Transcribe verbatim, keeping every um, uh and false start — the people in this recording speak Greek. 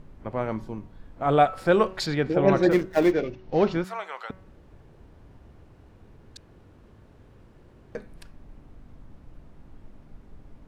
Να πάνε να γαμηθούν. Αλλά θέλω, ξέρεις γιατί θέλω να ξέρω. Όχι, δεν θέλω να γίνω κάτι.